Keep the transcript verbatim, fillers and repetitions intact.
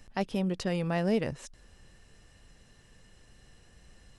I came to tell you my latest.